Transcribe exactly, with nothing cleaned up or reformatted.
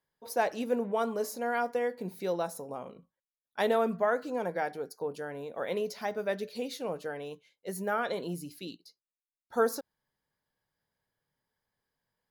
hopes that even one listener out there can feel less alone. I know embarking on a graduate school journey or any type of educational journey is not an easy feat. Personally,